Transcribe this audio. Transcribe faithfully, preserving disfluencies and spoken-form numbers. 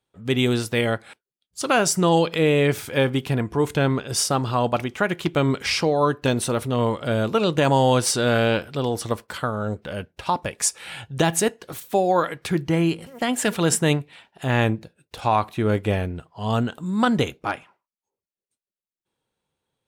videos there. So let us know if uh, we can improve them somehow, but we try to keep them short and sort of, you know, uh, little demos, uh, little sort of current uh, topics. That's it for today. Thanks again for listening, and talk to you again on Monday. Bye.